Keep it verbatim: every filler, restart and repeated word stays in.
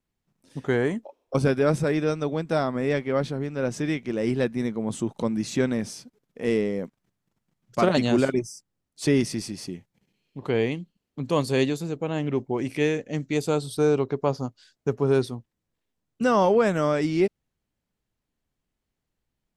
Ok. O sea, te vas a ir dando cuenta a medida que vayas viendo la serie que la isla tiene como sus condiciones eh, Extrañas. particulares. Sí, sí, sí, sí. Ok. Entonces ellos se separan en grupo. ¿Y qué empieza a suceder o qué pasa después de eso? No, bueno, y